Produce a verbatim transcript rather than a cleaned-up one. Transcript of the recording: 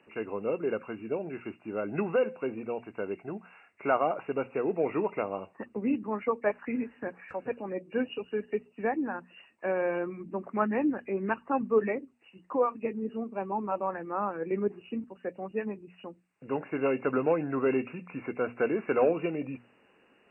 à Grenoble, et la présidente du festival, nouvelle présidente, est avec nous, Clara Sebastiao. Bonjour Clara. Oui, bonjour Patrice. En fait, on est deux sur ce festival, euh, donc moi-même et Martin Bollet, qui co-organisons vraiment main dans la main euh, les Modifilms pour cette onzième édition. Donc c'est véritablement une nouvelle équipe qui s'est installée, c'est la onzième édition.